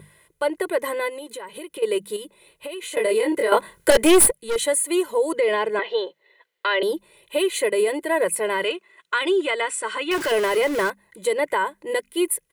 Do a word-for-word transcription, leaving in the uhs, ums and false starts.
पंतप्रधानांनी जाहीर केले की हे षडयंत्र कधीच यशस्वी होऊ देणार नाही आणि हे षडयंत्र रचणारे आणि याला सहाय्य करणाऱ्यांना जनता नक्कीच